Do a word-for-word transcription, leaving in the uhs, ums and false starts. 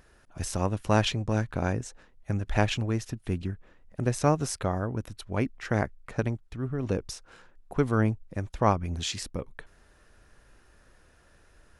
I saw the flashing black eyes and the passion-wasted figure, and I saw the scar with its white track cutting through her lips, quivering and throbbing as she spoke.